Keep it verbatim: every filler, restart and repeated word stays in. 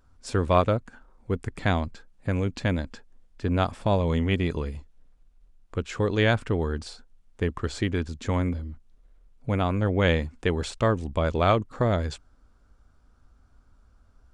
Servadac, with the Count and Lieutenant, did not follow immediately, but shortly afterwards they proceeded to join them. When on their way, they were startled by loud cries